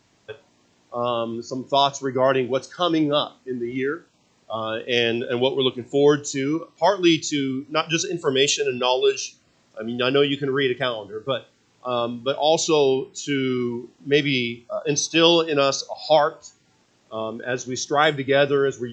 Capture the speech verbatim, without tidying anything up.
um, some thoughts regarding what's coming up in the year uh, and, and what we're looking forward to, partly to not just information and knowledge. I mean, I know you can read a calendar, but um, but also to maybe uh, instill in us a heart um, as we strive together, as we